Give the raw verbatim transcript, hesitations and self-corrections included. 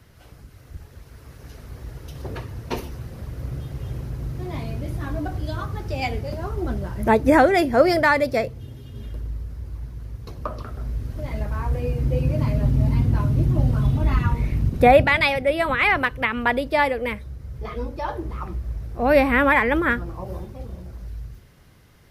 Cái này biết sao nó bắt gót, nó che được cái gót của mình lại. Rồi chị thử đi, thử viên đôi đi chị. Cái này là bao đi, đi cái này là an toàn nhất luôn mà không có đau. Chị, bà này đi ra ngoài mà mặc đầm bà đi chơi được nè. Lạnh chết đầm. Ủa vậy hả? Mà lạnh lắm hả?